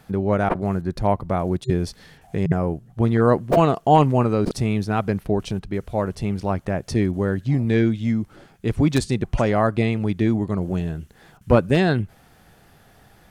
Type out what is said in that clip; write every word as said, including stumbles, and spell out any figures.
to what I wanted to talk about, which is, you know, when you're one on one of those teams, and I've been fortunate to be a part of teams like that too, where you knew you, if we just need to play our game, we do, we're going to win. But then